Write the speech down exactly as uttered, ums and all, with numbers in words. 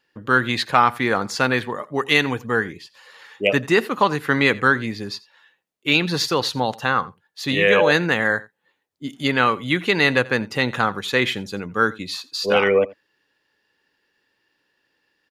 Bergie's Coffee on Sundays. We're, we're in with Bergie's. Yep. The difficulty for me at Bergie's is Ames is still a small town. So you yeah. go in there, you, you know, you can end up in ten conversations in a Bergie's stop. Literally.